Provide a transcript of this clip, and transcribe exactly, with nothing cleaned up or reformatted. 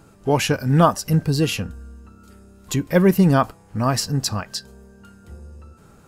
washer and nuts in position. Do everything up nice and tight.